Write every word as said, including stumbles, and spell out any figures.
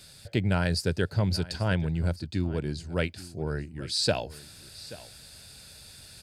recognize that there comes a time when you have to do what is right for yourself.